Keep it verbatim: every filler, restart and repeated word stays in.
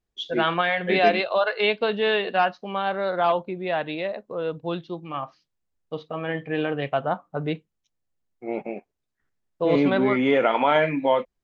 रामायण भी आई आ रही थिंक। है, और एक जो राजकुमार राव की भी आ रही है, भूल चूक माफ। तो उसका मैंने ट्रेलर देखा था अभी। तो उसमें वो, ये रामायण बहुत